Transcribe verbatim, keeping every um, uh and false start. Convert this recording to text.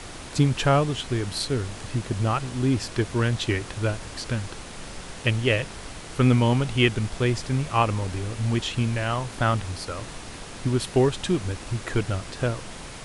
It seemed childishly absurd that he could not at least differentiate to that extent. And yet, from the moment he had been placed in the automobile in which he now found himself, he was forced to admit he could not tell.